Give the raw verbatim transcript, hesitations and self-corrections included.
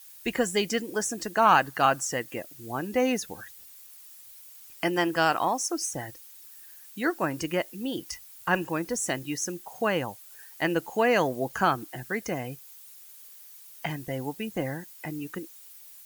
because they didn't listen to God. God said, get one day's worth. And then God also said, you're going to get meat. I'm going to send you some quail, and the quail will come every day, and they will be there, and you can